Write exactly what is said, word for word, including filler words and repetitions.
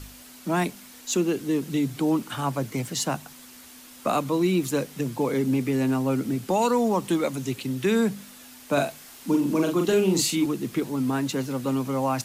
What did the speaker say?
right? So that they, they don't have a deficit. But I believe that they've got to maybe then allow them to borrow or do whatever they can do. But when, when I go down and see what the people in Manchester have done over the last